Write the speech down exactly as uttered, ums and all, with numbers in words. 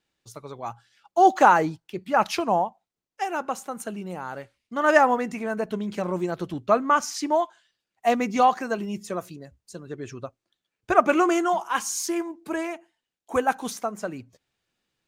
questa cosa qua. Hawkeye, che piaccia o no, era abbastanza lineare. Non aveva momenti che mi hanno detto minchia ha rovinato tutto. Al massimo è mediocre dall'inizio alla fine, se non ti è piaciuta. Però perlomeno ha sempre quella costanza lì.